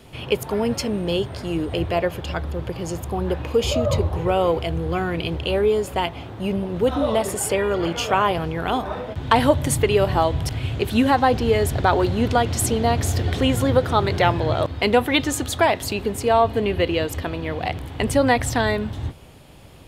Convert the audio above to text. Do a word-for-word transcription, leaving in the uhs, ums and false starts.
It's going to make you a better photographer because it's going to push you to grow and learn in areas that you wouldn't necessarily try on your own. I hope this video helped. If you have ideas about what you'd like to see next, please leave a comment down below. And don't forget to subscribe so you can see all of the new videos coming your way. Until next time.